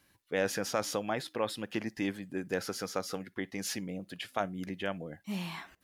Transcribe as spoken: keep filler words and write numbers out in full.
É a sensação mais próxima que ele teve dessa sensação de pertencimento, de família e de amor. É.